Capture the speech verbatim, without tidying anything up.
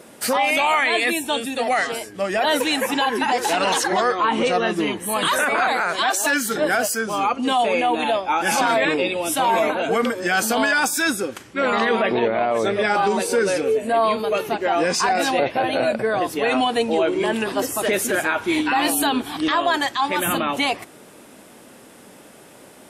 Please. Oh, sorry. Lesbians don't do that worst. shit. No, lesbians do not do that shit. Y'all squirt? I hate lesbians. Y'all scissor. Y'all scissor. Well, no, no, we don't. Yes, sorry. Sorry. Women, yeah, some of y'all scissor. No, no, like some of y'all do scissor. No, motherfucker. Yes, I've been with plenty of girls, way more than you. None of us fucking kiss her after you. That is some. I want. I want some dick.